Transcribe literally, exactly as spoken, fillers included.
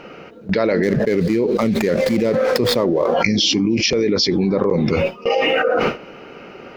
Gallagher perdió ante Akira Tozawa en su lucha de la segunda ronda.